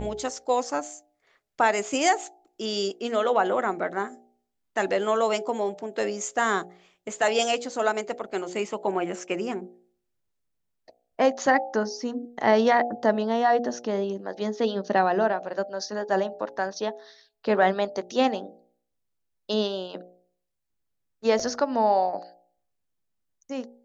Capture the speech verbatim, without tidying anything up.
muchas cosas parecidas y, y no lo valoran, ¿verdad? Tal vez no lo ven como un punto de vista, está bien hecho solamente porque no se hizo como ellas querían. Exacto, sí. Hay, ha- también hay hábitos que di- más bien se infravaloran, ¿verdad? No se les da la importancia que realmente tienen. Y, y eso es como, sí,